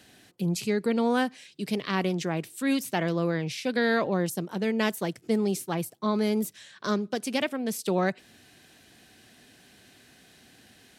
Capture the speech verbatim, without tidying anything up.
into your granola. You can add in dried fruits that are lower in sugar or some other nuts like thinly sliced almonds. Um, but to get it from the store,